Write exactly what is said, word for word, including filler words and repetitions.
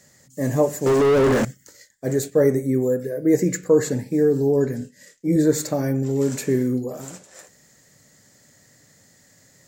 and helpful, Lord. And I just pray that you would be with each person here, Lord, and use this time, Lord, to uh,